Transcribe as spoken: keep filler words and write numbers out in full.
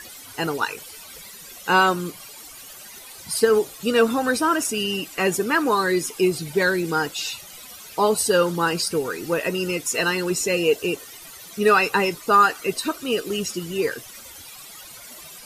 and a life. Um, so, you know, Homer's Odyssey as a memoir is, is very much also my story. What I mean, it's, and I always say it, it, you know, I, I had thought, it took me at least a year